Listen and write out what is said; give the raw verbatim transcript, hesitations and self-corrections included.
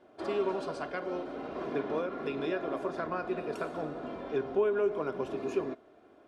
Sí, vamos a sacarlo del poder de inmediato. La Fuerza Armada tiene que estar con el pueblo y con la Constitución.